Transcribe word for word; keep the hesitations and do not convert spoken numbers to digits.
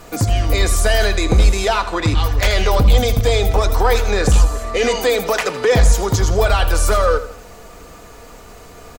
Insanity, mediocrity, and or anything but greatness. Anything but the best, which is what I deserve.